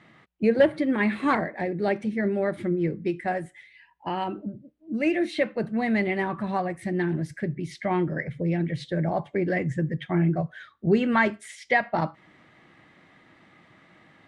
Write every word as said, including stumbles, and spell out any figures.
you lifted my heart. I would like to hear more from you, because um, leadership with women in Alcoholics Anonymous could be stronger if we understood all three legs of the triangle. We might step up